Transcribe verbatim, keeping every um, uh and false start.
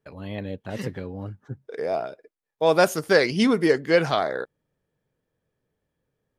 Atlantic, that's a good one. Yeah. Well, that's the thing. He would be a good hire.